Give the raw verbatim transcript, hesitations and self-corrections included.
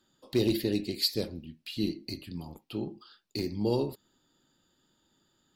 Périphérique externe du pied et du manteau est mauve.